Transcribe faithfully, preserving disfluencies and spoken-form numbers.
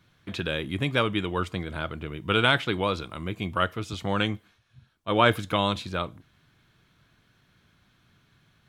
today. You think that would be the worst thing that happened to me, but it actually wasn't. I'm making breakfast this morning. My wife is gone. She's out